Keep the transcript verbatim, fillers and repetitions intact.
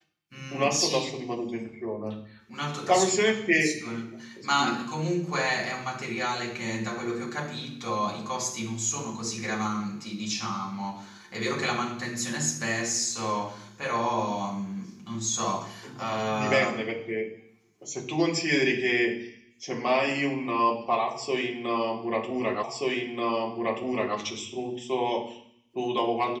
Un Mhmm, altro tasso di sì. manutenzione. Un altro La tasso di questione è che manutenzione. Ma sì. comunque è un materiale che, da quello che ho capito, i costi non sono così gravanti, diciamo. È vero che la manutenzione spesso, però, mhmm, non so, Dipende uhm perché se tu consideri che semmai un uh, palazzo in uh, muratura, calzo in uh, muratura, calcestruzzo, tu dopo quanto